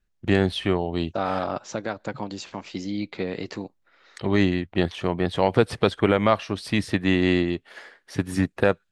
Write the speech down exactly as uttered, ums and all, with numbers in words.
Bien sûr, oui. Ça, ça garde ta condition physique euh, et tout. Oui, bien sûr, bien sûr. En fait, c'est parce que la marche aussi, c'est des, c'est des étapes.